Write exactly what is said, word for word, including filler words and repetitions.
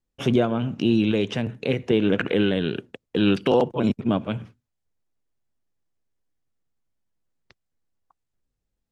se llaman y le echan este, el, el, el- el todo por encima, pues.